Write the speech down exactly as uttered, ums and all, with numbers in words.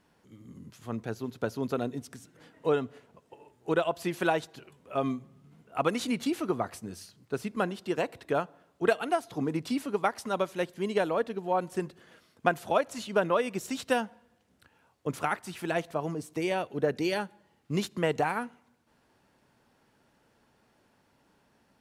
von Person zu Person, sondern insgesamt, oder, oder ob sie vielleicht ähm, aber nicht in die Tiefe gewachsen ist. Das sieht man nicht direkt, gell? Oder andersrum, in die Tiefe gewachsen, aber vielleicht weniger Leute geworden sind. Man freut sich über neue Gesichter und fragt sich vielleicht, warum ist der oder der nicht mehr da?